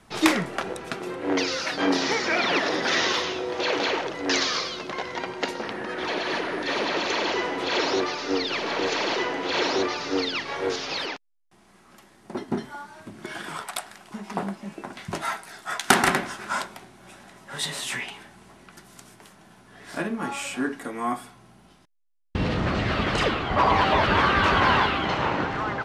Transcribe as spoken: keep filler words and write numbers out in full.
It was just a dream. How did my shirt come off?